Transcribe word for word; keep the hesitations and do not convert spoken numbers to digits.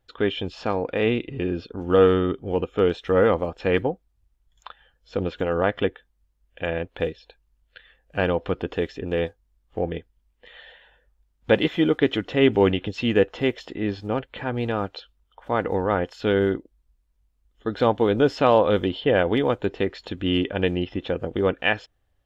equation, cell A is row, or the first row of our table. So I'm just going to right click and paste, and it'll put the text in there for me. But if you look at your table, and you can see that text is not coming out quite alright. So for example, in this cell over here, we want the text to be underneath each other. We want S